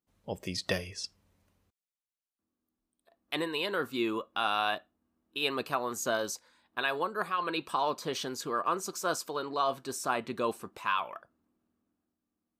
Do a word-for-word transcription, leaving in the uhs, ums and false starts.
of these days. And in the interview, uh, Ian McKellen says, and I wonder how many politicians who are unsuccessful in love decide to go for power.